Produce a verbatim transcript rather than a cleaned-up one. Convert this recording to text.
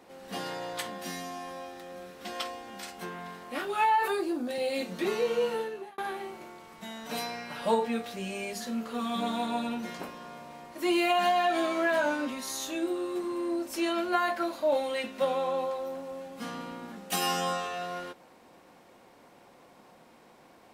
Now wherever you may be tonight, I hope you're pleased and calm. The air around you soothes you like a holy balm.